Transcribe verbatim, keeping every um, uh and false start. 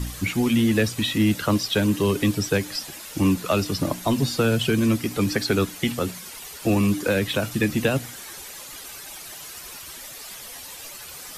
schwule, lesbische, transgender, intersex und alles, was noch anders äh, Schönes noch gibt an sexueller Vielfalt und äh, Geschlechtsidentität.